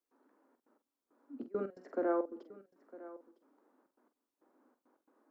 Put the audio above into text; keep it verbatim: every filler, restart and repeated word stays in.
юность караоке